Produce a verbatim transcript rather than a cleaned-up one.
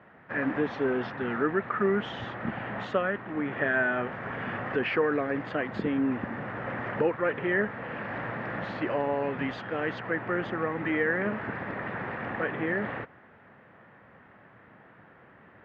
And this is the river cruise site. We have the shoreline sightseeing boat right here. See all these skyscrapers around the area right here.